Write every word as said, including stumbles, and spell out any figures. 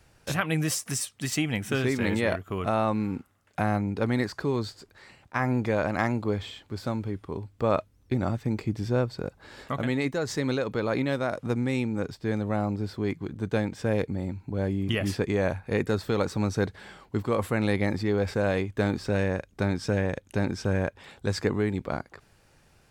It's happening this, this, this evening, Thursday, this evening, as yeah. we record. Um, and, I mean, it's caused anger and anguish with some people, but, you know, I think he deserves it. Okay. I mean, it does seem a little bit like, you know, that the meme that's doing the rounds this week, the Don't Say It meme, where you, yes. you say, yeah, it does feel like someone said, we've got a friendly against U S A, don't say it, don't say it, don't say it, let's get Rooney back.